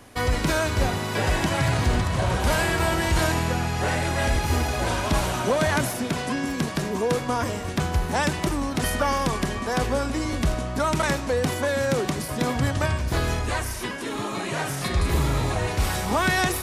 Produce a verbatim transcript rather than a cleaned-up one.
Oh, yes, indeed, you hold my hand, and through the storm, you never leave. Your mind may fail, you still remember. Yes, you do, yes, you do. Oh, yes.